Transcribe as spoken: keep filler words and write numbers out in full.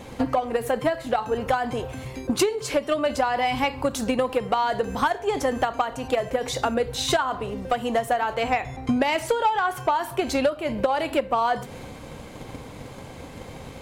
कांग्रेस अध्यक्ष राहुल गांधी जिन क्षेत्रों में जा रहे हैं, कुछ दिनों के बाद भारतीय जनता पार्टी के अध्यक्ष अमित शाह भी वहीं नजर आते हैं। मैसूर और आसपास के जिलों के दौरे के बाद